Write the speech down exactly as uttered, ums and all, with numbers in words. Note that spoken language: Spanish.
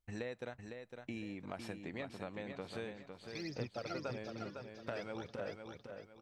letras, letras y más y sentimiento más también, entonces, entonces, sí, sí, en parte también, también, también, también me gusta, me gusta.